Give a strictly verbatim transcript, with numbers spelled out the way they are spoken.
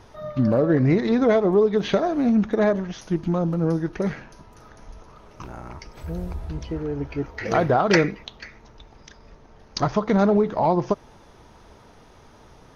Murray, he either had a really good shot. I mean, he could have had just he might have been a really good player. Nah. He's a really good player. I doubt it. I fucking had him weak all the fuck.